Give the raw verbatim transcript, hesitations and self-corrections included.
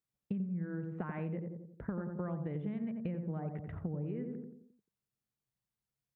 in your side peripheral vision is like toys,